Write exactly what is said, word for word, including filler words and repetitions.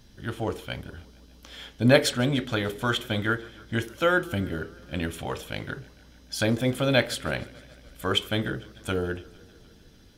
your fourth finger. The next string, you play your first finger, your third finger, and your fourth finger. Same thing for the next string. First finger, third,